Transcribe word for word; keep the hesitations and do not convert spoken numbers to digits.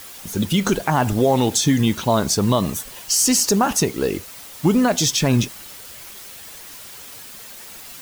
that if you could add one or two new clients a month systematically, wouldn't that just change